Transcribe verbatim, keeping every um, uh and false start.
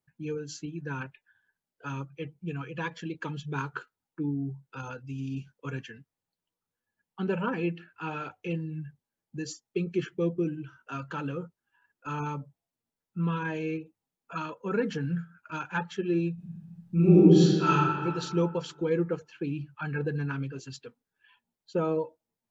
you will see that uh, it, you know, it actually comes back to uh, the origin. On the right, uh, in this pinkish purple uh, color, uh, my uh, origin uh, actually moves uh, with a slope of square root of three under the dynamical system. So